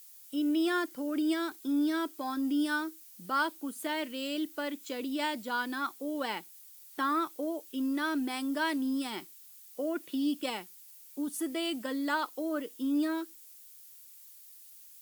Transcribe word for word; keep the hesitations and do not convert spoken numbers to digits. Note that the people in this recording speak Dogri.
इन्नियां थोह्ड़ियां इ'यां पौंदियां बा कुसै रेल पर चढ़ियै जाना होऐ तां ओह् इन्ना मैंह्गा नी ऐ ओह् ठीक ऐ उसदे गल्ला होर इ'यां